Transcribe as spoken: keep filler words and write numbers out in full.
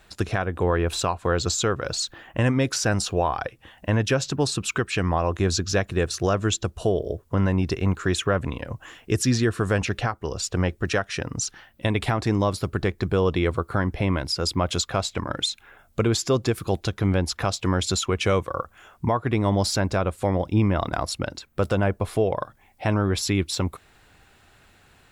the category of software as a service, and it makes sense why. An adjustable subscription model gives executives levers to pull when they need to increase revenue. It's easier for venture capitalists to make projections, and accounting loves the predictability of recurring payments as much as customers. But it was still difficult to convince customers to switch over. Marketing almost sent out a formal email announcement, but the night before, Henry received some